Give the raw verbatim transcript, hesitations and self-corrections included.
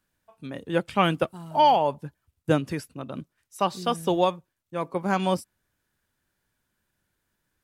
mig. Jag klarar inte ah. av den tystnaden. Sasha mm. sov, Jakob var hemma och